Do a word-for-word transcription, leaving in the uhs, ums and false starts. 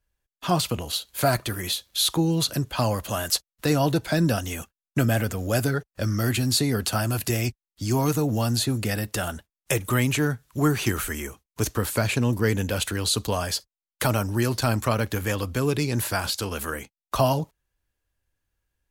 Hospitals, factories, schools, and power plants, they all depend on you. No matter the weather, emergency, or time of day, you're the ones who get it done. At Grainger, we're here for you with professional-grade industrial supplies. Count on real-time product availability and fast delivery. Call